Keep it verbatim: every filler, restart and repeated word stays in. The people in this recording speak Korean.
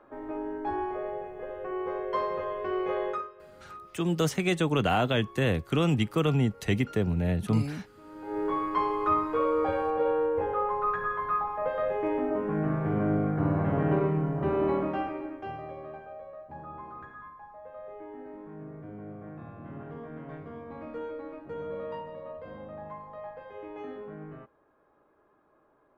좀 더 세계적으로 나아갈 때 그런 밑거름이 되기 때문에 좀 네.